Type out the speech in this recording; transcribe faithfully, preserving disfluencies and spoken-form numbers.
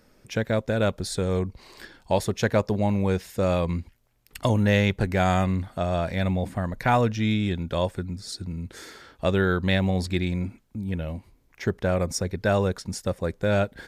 Check out that episode. Also, check out the one with um, Onay Pagan, uh, animal pharmacology and dolphins and other mammals getting, you know, tripped out on psychedelics and stuff like that.